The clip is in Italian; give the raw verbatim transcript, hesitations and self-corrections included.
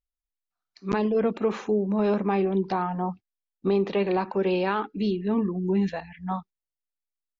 Ma il loro profumo è ormai lontano, mentre la Corea vive un lungo inverno.